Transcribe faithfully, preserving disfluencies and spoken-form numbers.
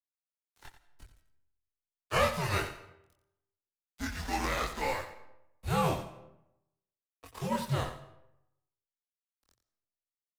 Answer me! Did you go to Asgard? No! Of course not!